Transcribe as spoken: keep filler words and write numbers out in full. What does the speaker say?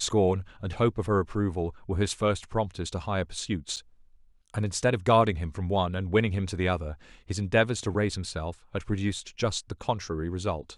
Scorn and hope of her approval were his first prompters to higher pursuits, and instead of guarding him from one and winning him to the other, his endeavours to raise himself had produced just the contrary result.